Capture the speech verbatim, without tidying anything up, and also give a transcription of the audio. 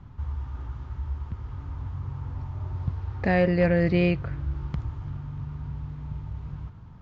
тайлер рейк.